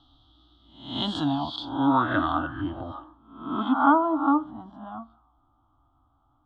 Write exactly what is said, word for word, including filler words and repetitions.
Ins and outs. We're working on it, people. Would you probably vote ins and outs?